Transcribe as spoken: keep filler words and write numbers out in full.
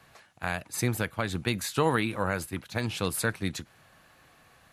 Uh, seems like quite a big story, or has the potential certainly to